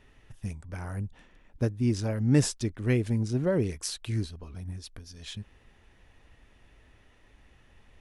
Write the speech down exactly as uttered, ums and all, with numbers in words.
think, Baron, that these are mystic ravings very excusable in his position.